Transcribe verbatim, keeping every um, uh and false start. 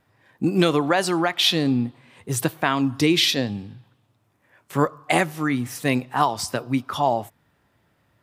No, the resurrection is the foundation for everything else that we call